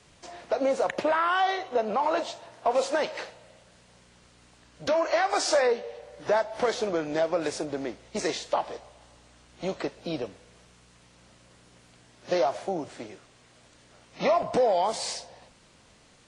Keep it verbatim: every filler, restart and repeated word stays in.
That means apply the knowledge of a snake. Don't ever say, that person will never listen to me. He says, stop it. You could eat them. They are food for you. Your boss